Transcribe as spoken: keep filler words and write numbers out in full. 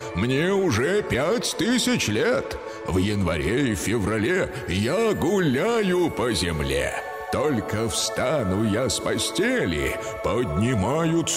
Мне уже пять тысяч лет. В январе и феврале я гуляю по земле. Только встану я с постели, поднимают